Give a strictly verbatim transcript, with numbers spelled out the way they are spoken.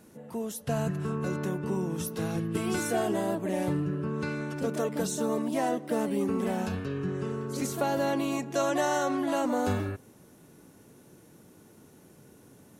Costat, al teu costat, i celebrem tot el que som i el que vindrà. Si es fa de nit, dona'm la mà.